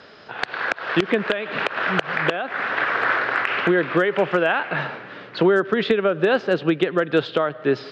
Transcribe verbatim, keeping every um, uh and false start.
You can thank Beth. We are grateful for that. So we're appreciative of this as we get ready to start this